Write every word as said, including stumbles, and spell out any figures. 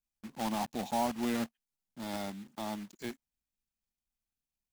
on Apple hardware, um, and it